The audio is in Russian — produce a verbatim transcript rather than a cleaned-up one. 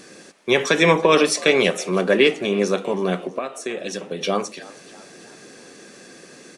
Необходимо положить конец многолетней незаконной оккупации азербайджанских